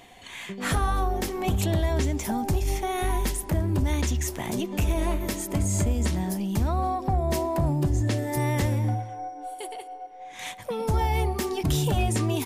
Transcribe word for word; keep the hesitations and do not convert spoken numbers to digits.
Hold me close and hold me fast. The magic spell you cast. This is love yours. When you kiss me,